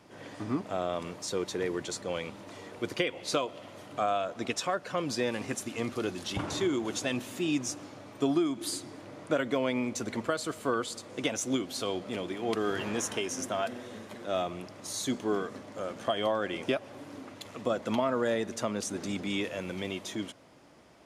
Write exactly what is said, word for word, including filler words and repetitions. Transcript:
Mm-hmm. um, so today we're just going with the cable. So uh, the guitar comes in and hits the input of the G two, which then feeds the loops that are going to the compressor first. Again, it's loops, so you know the order in this case is not um, super uh, priority. Yep. But the Monterey, the Tumnus, the D B, and the mini tubes